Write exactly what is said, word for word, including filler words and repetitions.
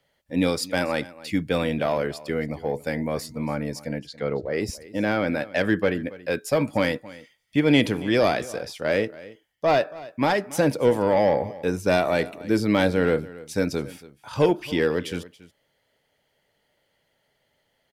and you'll have spent like two billion dollars doing the whole thing. Most of the money is going to just go to waste, you know, and that everybody at some point, people need to realize this, right? But my sense overall is that, like, this is my sort of sense of hope here, which is